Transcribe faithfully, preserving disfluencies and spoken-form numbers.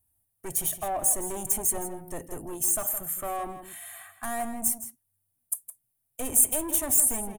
British arts elitism that, that we suffer from. And it's interesting